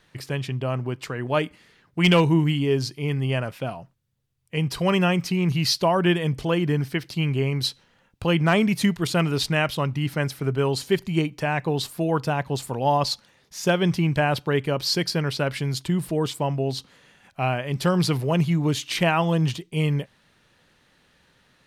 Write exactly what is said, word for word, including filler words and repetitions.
extension done with Trey White. We know who he is in the N F L. In twenty nineteen, he started and played in fifteen games, played ninety-two percent of the snaps on defense for the Bills, fifty-eight tackles, four tackles for loss, seventeen pass breakups, six interceptions, two forced fumbles. Uh, in terms of when he was challenged in